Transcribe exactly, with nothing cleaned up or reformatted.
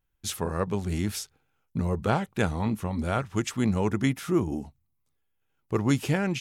for our beliefs, nor back down from that which we know to be true. But we can